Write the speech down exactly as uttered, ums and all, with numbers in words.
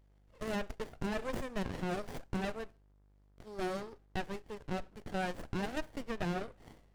And if I was in the house, I would blow everything up because I have figured out